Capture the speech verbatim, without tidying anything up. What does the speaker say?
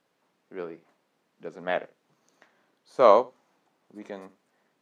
really doesn't matter. So we can